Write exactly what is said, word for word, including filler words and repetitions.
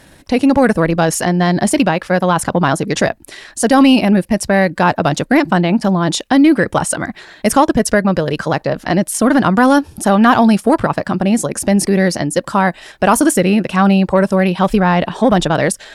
taking a Port Authority bus, and then a city bike for the last couple miles of your trip. So Domi and Move Pittsburgh got a bunch of grant funding to launch a new group last summer. It's called the Pittsburgh Mobility Collective, and it's sort of an umbrella. So not only for-profit companies like Spin Scooters and Zipcar, but also the city, the county, Port Authority, Healthy Ride, a whole bunch of others